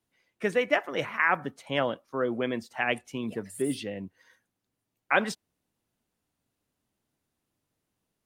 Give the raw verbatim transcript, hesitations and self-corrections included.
because they definitely have the talent for a women's tag team yes. division. I'm just